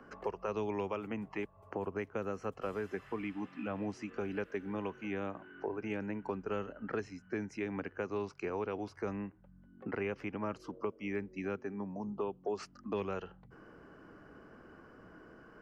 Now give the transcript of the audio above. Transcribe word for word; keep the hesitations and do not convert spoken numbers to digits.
Exportado globalmente por décadas a través de Hollywood, la música y la tecnología podrían encontrar resistencia en mercados que ahora buscan reafirmar su propia identidad en un mundo post-dólar.